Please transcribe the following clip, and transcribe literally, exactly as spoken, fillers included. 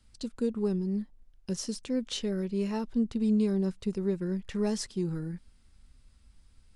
of good women, a sister of Charity happened to be near enough to the river to rescue her.